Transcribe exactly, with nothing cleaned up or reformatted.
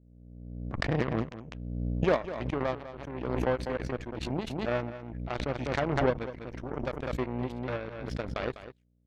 Okay, und, und ja, Video war natürlich, also Vollzeit ist natürlich nicht, ähm, hat natürlich keine hohe Temperatur und deswegen nicht äh, Mister Weiß.